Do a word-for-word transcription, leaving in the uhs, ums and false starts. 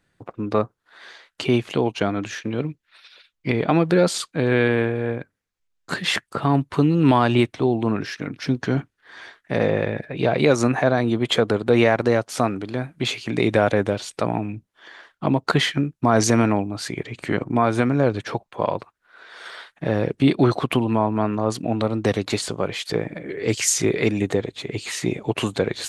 da keyifli olacağını düşünüyorum. E, ama biraz e, kış kampının maliyetli olduğunu düşünüyorum. Çünkü e, ya yazın herhangi bir çadırda yerde yatsan bile bir şekilde idare edersin, tamam mı? Ama kışın malzemen olması gerekiyor. Malzemeler de çok pahalı. Ee, bir uyku tulumu alman lazım. Onların derecesi var işte. Eksi elli derece, eksi otuz derece.